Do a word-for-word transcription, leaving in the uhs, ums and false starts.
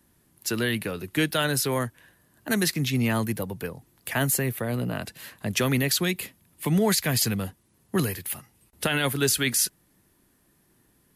So there you go, The Good Dinosaur and a Miss Congeniality double bill. Can't say fairer than that. And join me next week for more Sky Cinema related fun. Time now for this week's